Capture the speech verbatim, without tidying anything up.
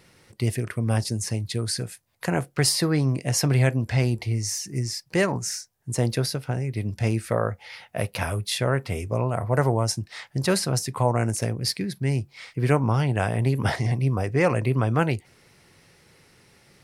Difficult to imagine Saint Joseph kind of pursuing uh, somebody who hadn't paid his, his bills. And Saint Joseph, I think, didn't pay for a couch or a table or whatever it was. And, and Joseph has to call around and say, well, excuse me, if you don't mind, I, I need my I need my bill, I need my money.